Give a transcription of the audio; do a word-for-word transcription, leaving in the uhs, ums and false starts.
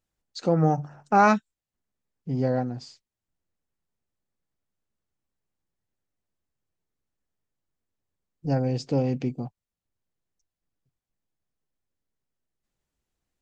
Es como, ah, y ya ganas. Ya ves, todo épico.